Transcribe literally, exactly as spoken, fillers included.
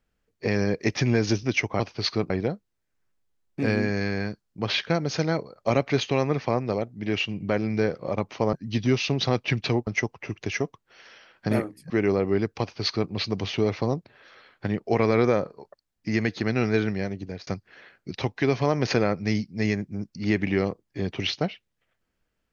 Ee, etin lezzeti de çok patatesler ayrı. Hı hı. Ee, başka mesela Arap restoranları falan da var. Biliyorsun Berlin'de Arap falan gidiyorsun, sana tüm tavuk çok, Türk'te çok. Hani Evet. veriyorlar böyle, patates kızartmasında basıyorlar falan. Hani oralara da yemek yemeni öneririm yani gidersen. Tokyo'da falan mesela ne, ne, ye- yiyebiliyor e, turistler?